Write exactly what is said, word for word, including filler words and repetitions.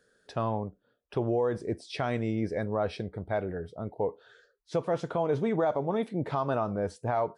tone towards its Chinese and Russian competitors, unquote. So Professor Cohen, as we wrap, I'm wondering if you can comment on this, how